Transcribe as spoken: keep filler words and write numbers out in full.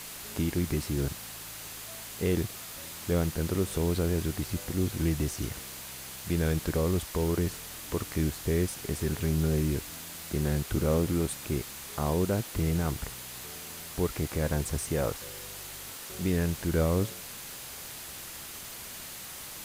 Tiro y de Sidón. Él, levantando los ojos hacia sus discípulos, les decía: Bienaventurados los pobres, porque de ustedes es el reino de Dios. Bienaventurados los que ahora tienen hambre, porque quedarán saciados. Bienaventurados